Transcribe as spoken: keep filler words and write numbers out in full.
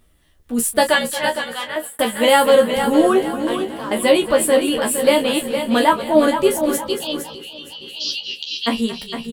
पुस्तकांच्या जगात सगळ्यावर धूळ आणि काजळी पसरली असल्याने मला कोणतीच पुस्तके नाही.